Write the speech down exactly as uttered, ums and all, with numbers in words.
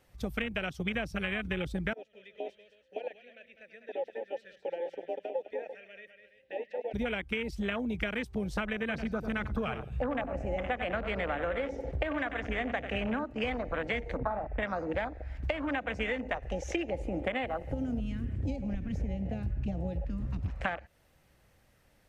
hecho frente a la subida salarial de los empleados públicos o a la climatización de los centros escolares. Su portavoz, Piedad Álvarez, ha dicho a Guardiola que es la única responsable de la situación actual. Es una presidenta que no tiene valores, es una presidenta que no tiene proyecto para Extremadura, es una presidenta que sigue sin tener autonomía y es una presidenta que ha vuelto a pactar.